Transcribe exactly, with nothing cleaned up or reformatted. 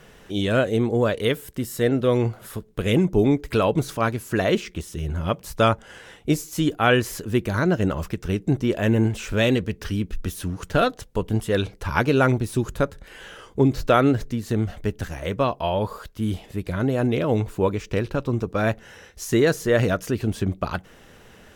Ja, im O R F die Sendung Brennpunkt Glaubensfrage Fleisch gesehen habt, da ist sie als Veganerin aufgetreten, die einen Schweinebetrieb besucht hat, potenziell tagelang besucht hat und dann diesem Betreiber auch die vegane Ernährung vorgestellt hat und dabei sehr, sehr herzlich und sympathisch